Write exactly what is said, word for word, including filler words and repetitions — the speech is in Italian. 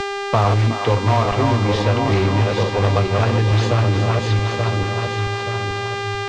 Paoli tornò a Trono di Sardegna dopo la battaglia di San Martino.